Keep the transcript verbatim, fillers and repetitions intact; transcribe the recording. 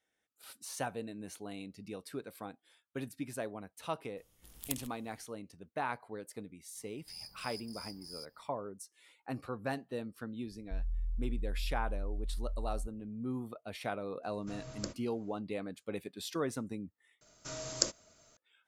seven in this lane to deal two at the front, but it's because I want to tuck it into my next lane to the back where it's going to be safe, hiding behind these other cards, and prevent them from using a maybe their shadow, which l- allows them to move a shadow element and deal one damage. But if it destroys something,